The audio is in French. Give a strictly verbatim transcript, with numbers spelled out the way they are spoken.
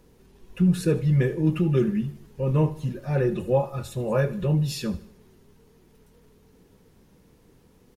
Tout s'abîmait autour de lui, pendant qu'il allait droit à son rêve d'ambition.